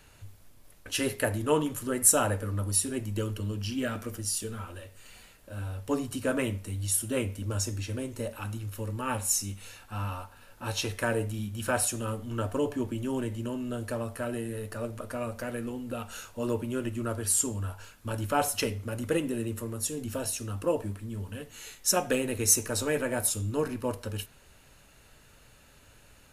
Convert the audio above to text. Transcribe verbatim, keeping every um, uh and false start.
cerca di non influenzare per una questione di deontologia professionale eh, politicamente gli studenti, ma semplicemente ad informarsi, a, a cercare di, di farsi una, una propria opinione, di non cavalcare, cavalcare l'onda o l'opinione di una persona, ma di, farsi, cioè, ma di prendere le informazioni e di farsi una propria opinione, sa bene che se casomai il ragazzo non riporta per